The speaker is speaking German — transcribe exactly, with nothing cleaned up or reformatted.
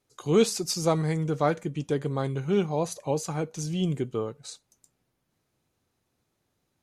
größte zusammenhängende Waldgebiet der Gemeinde Hüllhorst außerhalb des Wiehengebirges.